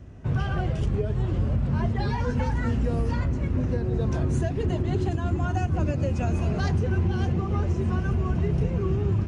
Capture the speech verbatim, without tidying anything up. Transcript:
سپیده بیا کنار مادر تا بهت اجازه بده. بچه رو بعد با ماشینا رو بردی بیرون.